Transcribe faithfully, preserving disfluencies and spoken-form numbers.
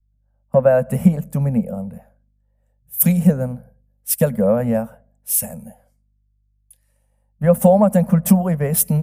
har været det helt dominerende. Friheden skal gøre jer sande. Vi har formet en kultur i Vesten